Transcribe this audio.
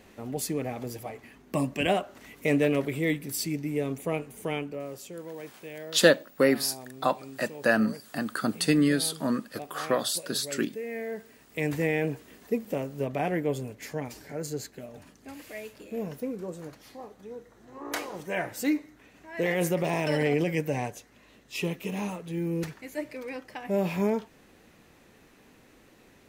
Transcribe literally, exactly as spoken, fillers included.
Um, we'll see what happens if I bump it up. And then over here you can see the um, front front uh, servo right there. Chet waves um, up at so them forth. and continues and, um, on across the street. Right there. And then I think the, the battery goes in the trunk. How does this go? Don't break it. Yeah, I think it goes in the trunk, dude. Oh, there, see? There's the battery. Look at that. Check it out, dude. It's like a real car. Uh-huh.